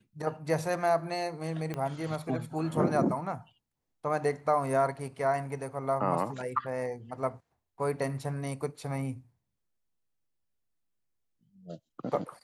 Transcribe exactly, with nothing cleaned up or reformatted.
जब जैसे मैं अपने मे, मेरी भांजी है, मैं उसको जब स्कूल छोड़ने जाता हूँ ना, तो मैं देखता हूँ यार कि क्या इनकी देखो लव मस्त हाँ। लाइफ है। मतलब कोई टेंशन नहीं, कुछ नहीं। तो